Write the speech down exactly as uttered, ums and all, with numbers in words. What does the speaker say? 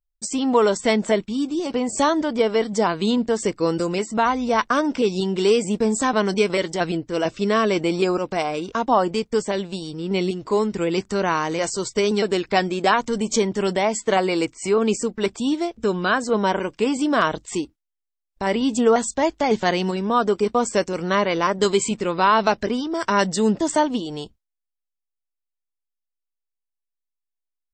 simbolo senza il P D, e pensando di aver già vinto secondo me sbaglia, anche gli inglesi pensavano di aver già vinto la finale degli europei, ha poi detto Salvini nell'incontro elettorale a sostegno del candidato di centrodestra alle elezioni suppletive, Tommaso Marrocchesi Marzi. Parigi lo aspetta e faremo in modo che possa tornare là dove si trovava prima, ha aggiunto Salvini.